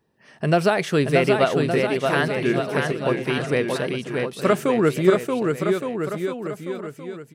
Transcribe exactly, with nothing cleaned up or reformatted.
And there's actually very little that you can't do with the Podpage website. For a full review, a full review, a full review, a full review, a full review.